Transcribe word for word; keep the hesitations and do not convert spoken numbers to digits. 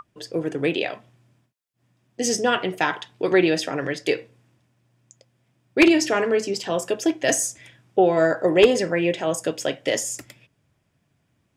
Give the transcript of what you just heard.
over the radio. This is not, in fact, what radio astronomers do. Radio astronomers use telescopes like this, or arrays of radio telescopes like this,